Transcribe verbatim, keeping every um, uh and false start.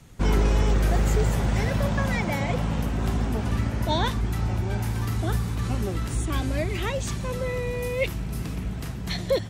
What's his, ano pong pangalan? Po? Po? Summer. Hi, Summer!